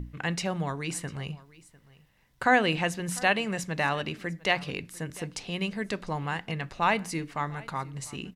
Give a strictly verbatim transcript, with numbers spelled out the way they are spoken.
until more recently. Carly has been studying this modality for decades since obtaining her diploma in applied zoopharmacognosy